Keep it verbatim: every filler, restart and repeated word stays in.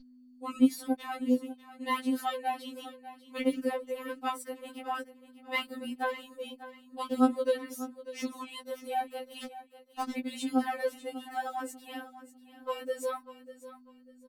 انیس سو اٹھاسی سے ناجی خاندانی تھی. میڈیکل امتحان پاس کرنے کے بعد محکمہ تعلیم میں بطور مدرس شمولیت اختیار کر کے اپنی پیشہ ورانہ زندگی کا آغاز کیا. بعد ازاں